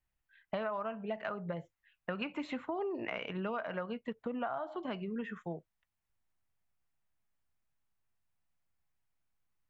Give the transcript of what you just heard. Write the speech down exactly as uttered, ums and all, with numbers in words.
هيبقى وراه البلاك اوت بس. لو جبت الشيفون اللي هو لو جبت التل اقصد هجيب له شيفون.